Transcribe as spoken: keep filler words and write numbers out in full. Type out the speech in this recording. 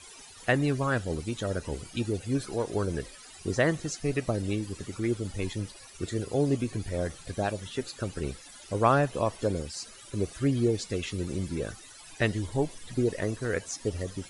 and the arrival of each article, either of use or ornament, was anticipated by me with a degree of impatience which can only be compared to that of a ship's company arrived off Delos from a three-year station in India, and who hoped to be at anchor at Spithead before